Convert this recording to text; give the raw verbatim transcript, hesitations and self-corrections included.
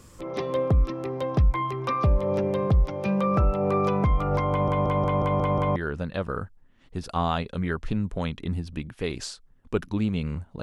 Than ever, his eye a mere pinpoint in his big face, but gleaming like